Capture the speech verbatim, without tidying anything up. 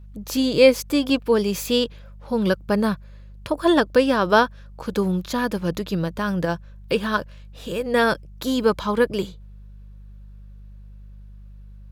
G. S. T. ꯒꯤ ꯄꯣꯂꯤꯁꯤ ꯍꯣꯡꯂꯛꯄꯅ ꯊꯣꯛꯍꯜꯂꯛꯄ ꯌꯥꯕ ꯈꯨꯗꯣꯡꯆꯥꯗꯕ ꯑꯗꯨꯒꯤ ꯃꯇꯥꯡꯗ ꯑꯩꯍꯥꯛ ꯍꯦꯟꯅ ꯀꯤꯕ ꯐꯥꯎꯔꯛꯂꯤ ꯫